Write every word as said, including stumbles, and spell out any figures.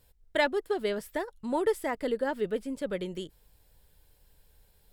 ప్రభుత్వ వ్యవస్థ మూడు శాఖలుగా విభజించబడింది.